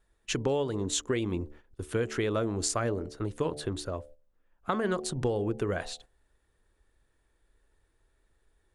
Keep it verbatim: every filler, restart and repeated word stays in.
After bawling and screaming, the fir tree alone was silent, and he thought to himself, "Am I not to bawl with the rest?"